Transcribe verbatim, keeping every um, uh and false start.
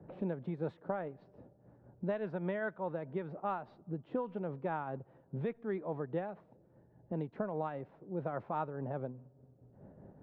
of Jesus Christ. That is a miracle that gives us, the children of God, victory over death and eternal life with our Father in heaven.